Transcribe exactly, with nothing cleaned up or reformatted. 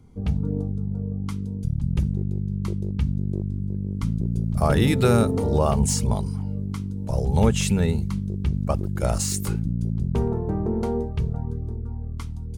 Аида Ланцман. Полночный подкаст.